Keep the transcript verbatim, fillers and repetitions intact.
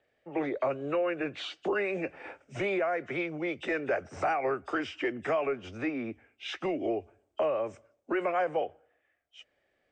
Anointed spring V I P weekend at Valor Christian College, the school of revival.